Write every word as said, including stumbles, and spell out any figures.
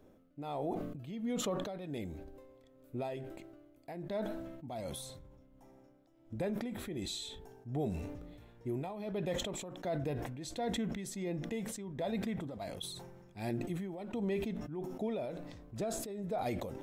Now give your shortcut a name, like enter BIOS. Then click finish. Boom. You now have a desktop shortcut that restarts your P C and takes you directly to the BIOS. And if you want to make it look cooler, just change the icon.